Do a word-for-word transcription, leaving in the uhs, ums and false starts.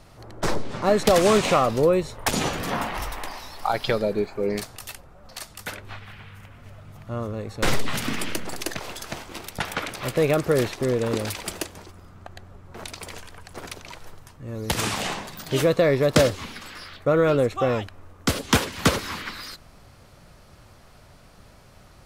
I just got one shot, boys. I killed that dude for you. I don't think so. I think I'm pretty screwed anyway. Yeah, me too. He's right there, he's right there. Run around there spraying.